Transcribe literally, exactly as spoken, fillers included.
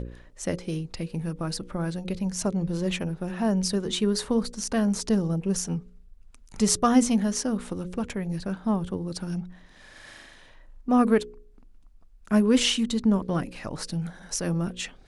said he, taking her by surprise and getting sudden possession of her hand so that she was forced to stand still and listen, despising herself for the fluttering at her heart all the time. "Margaret, I wish you did not like Helston so much,"